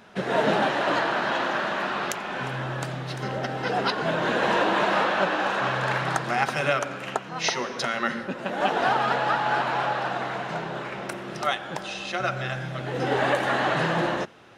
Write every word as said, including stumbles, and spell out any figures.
Laugh it up, short timer. All right, shut up, man. Okay.